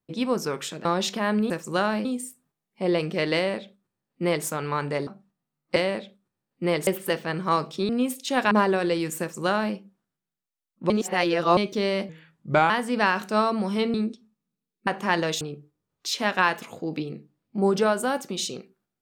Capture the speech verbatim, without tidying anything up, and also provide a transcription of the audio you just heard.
گی بزرگ شدن. آش کم نیست. افتضاح نیست. هلن کلر، نلسون ماندلا، ار، نلسون استفن هاکینگ نیست. چقدر ملال یوسفزای و نیست دقیقا که بعضی وقتا مهمین و تلاش نیم. چقدر خوبین. مجازات میشین.